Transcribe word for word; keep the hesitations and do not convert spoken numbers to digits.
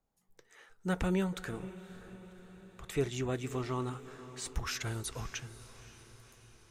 Na pamiątkę, potwierdziła dziwożona, spuszczając oczy.